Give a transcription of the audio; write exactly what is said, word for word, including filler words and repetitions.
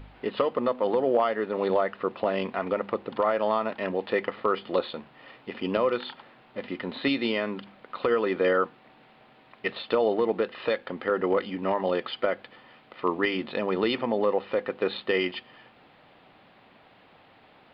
It's opened up a little wider than we like for playing. I'm going to put the bridle on it and we'll take a first listen. If you notice, if you can see the end clearly there, it's still a little bit thick compared to what you normally expect for reeds, and we leave them a little thick at this stage